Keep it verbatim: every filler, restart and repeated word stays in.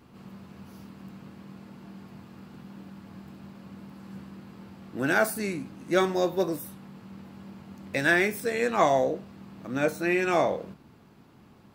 When I see young motherfuckers, and I ain't saying all, I'm not saying all,